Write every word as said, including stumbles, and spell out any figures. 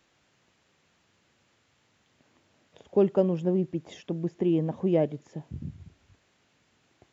сколько нужно выпить чтобы быстрее нахуяриться